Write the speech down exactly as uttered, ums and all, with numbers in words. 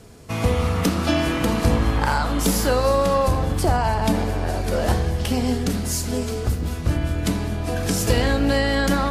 I'm so tired, but I can't sleep. Standing